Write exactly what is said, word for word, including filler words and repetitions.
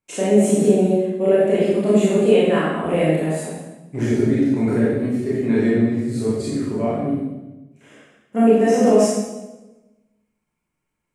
členy cítění, podle kterých o tom životě jedná a orientuje se. Může to být konkrétně v těch nevědomých vzorcích chování? Promítne se to vlastně